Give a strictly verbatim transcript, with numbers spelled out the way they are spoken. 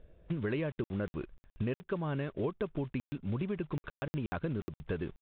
விளையாட்டு உணர்வு நெருக்கமான ஓட்டப் போட்டியில் முடிவெடுக்கும் காரணியாக நிரூபித்தது.